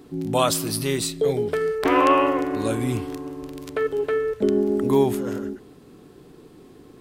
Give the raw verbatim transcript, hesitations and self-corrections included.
Баста здесь. Оу. Лови. Гуф.